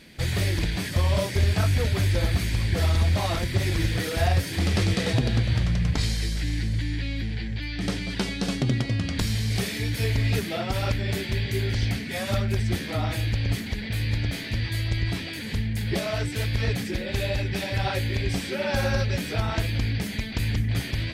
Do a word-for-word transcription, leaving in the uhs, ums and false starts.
Cause if it did, then I'd be serving time.